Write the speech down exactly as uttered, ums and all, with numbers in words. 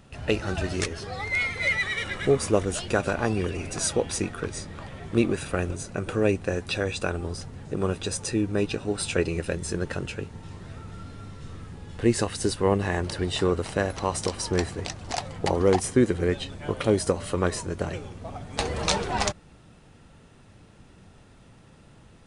eight hundred years. Horse lovers gather annually to swap secrets, meet with friends and parade their cherished animals in one of just two major horse trading events in the country. Police officers were on hand to ensure the fair passed off smoothly, while roads through the village were closed off for most of the day.